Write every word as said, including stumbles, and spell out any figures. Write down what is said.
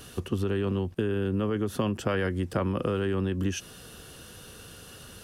Tu z rejonu Nowego Sącza, jak i tam rejony bliższe